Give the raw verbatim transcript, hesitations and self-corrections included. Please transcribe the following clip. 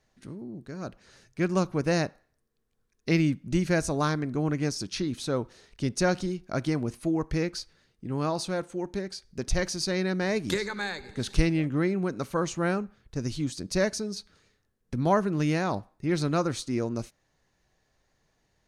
oh, God, good luck with that. Any defensive lineman going against the Chiefs. So Kentucky, again, with four picks. You know who also had four picks? The Texas A and M Aggies. Giga Maggies. Because Kenyon Green went in the first round to the Houston Texans. DeMarvin Leal, here's another steal in the